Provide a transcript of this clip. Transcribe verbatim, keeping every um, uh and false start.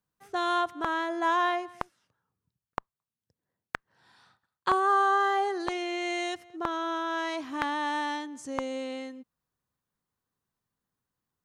of my life. I lift my hands in